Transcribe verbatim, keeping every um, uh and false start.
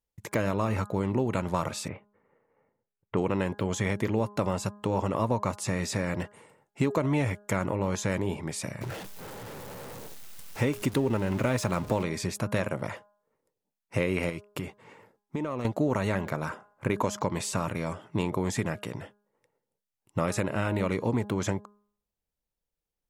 pitkä ja laiha kuin luudan varsi. Tuunanen tunsi heti luottavansa tuohon avokatseiseen, hiukan miehekkään oloiseen ihmiseen. Heikki Tuunanen Räisälän poliisista, terve. Hei Heikki, minä olen Kuura Jänkälä, rikoskomissaario, niin kuin sinäkin. Naisen ääni oli omituisen